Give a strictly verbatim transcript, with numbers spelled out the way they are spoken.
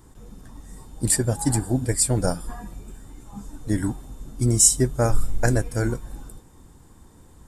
Il fait partie du groupe d'action d'art Les Loups, initié par Anatole